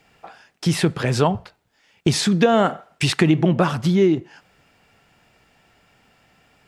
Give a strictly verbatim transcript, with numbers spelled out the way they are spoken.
qui se présente. Et soudain, puisque les bombardiers